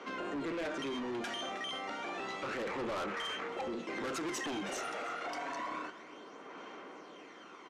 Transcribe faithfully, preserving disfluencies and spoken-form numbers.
I'm gonna have to do a move. Okay, hold on. Let's look at speeds.